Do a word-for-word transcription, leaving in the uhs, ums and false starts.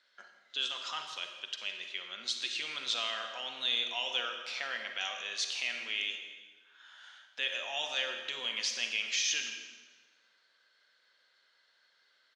There's no conflict between the humans. The humans are only, all they're caring about is can we, they, all they're doing is thinking, should